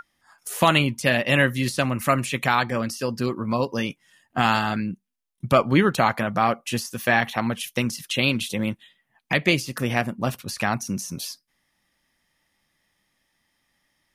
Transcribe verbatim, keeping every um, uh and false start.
funny to interview someone from Chicago and still do it remotely. Um, but we were talking about just the fact how much things have changed. I mean, I basically haven't left Wisconsin since